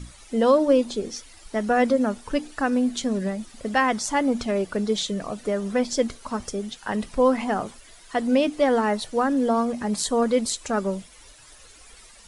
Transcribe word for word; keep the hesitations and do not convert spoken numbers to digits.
Low wages, the burden of quick-coming children, the bad sanitary condition of their wretched cottage, and poor health had made their lives one long and sordid struggle.